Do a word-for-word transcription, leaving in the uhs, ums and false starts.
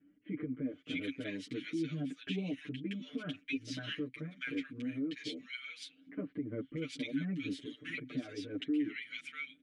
She confessed to herself that she had too often been flash in the matter of practice and rehearsal, trusting her personal magnetism to carry her through.